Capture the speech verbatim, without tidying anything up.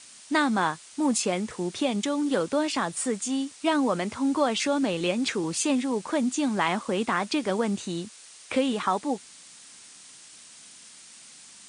那么，目前图片中有多少刺激让我们通过说美联储陷入困境来回答这个问题？可以毫不